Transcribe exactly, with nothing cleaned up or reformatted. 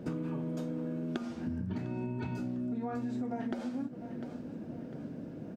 You want to just go back and do it?